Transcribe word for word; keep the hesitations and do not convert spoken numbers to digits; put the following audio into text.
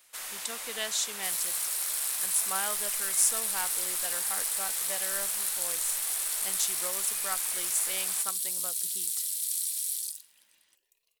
He took it as she meant it, and smiled at her so happily that her heart got the better of her voice, and she rose abruptly, saying something about the heat.